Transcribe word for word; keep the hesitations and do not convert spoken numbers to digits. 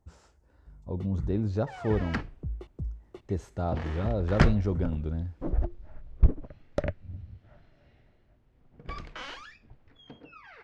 alguns deles já foram testados, já, já vem jogando, né?